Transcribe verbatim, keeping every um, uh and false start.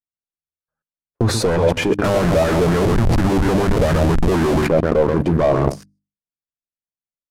Por sorte, a adaga não conseguiu incomodar muito longe a prova de balanço.